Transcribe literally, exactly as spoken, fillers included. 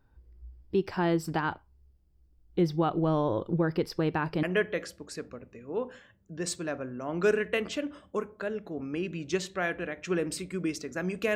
because that is what will work its way back in. Standard textbook से पढ़ते हो, this will have a longer retention, और कल को maybe just prior to actual M C Q based exam you can